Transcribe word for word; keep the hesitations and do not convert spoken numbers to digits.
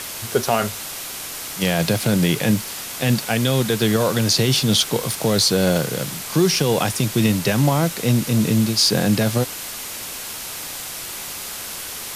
the time. Yeah, definitely. And and I know that your organization is, of course, uh, crucial, I think, within Denmark in, in, in this endeavor.